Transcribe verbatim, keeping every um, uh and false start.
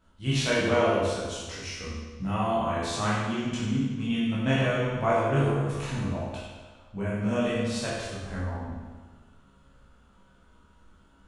Ye say well, said Sir Tristram. Now I assign you to meet me in the meadow by the river of Camelot, where Merlin set the Peron.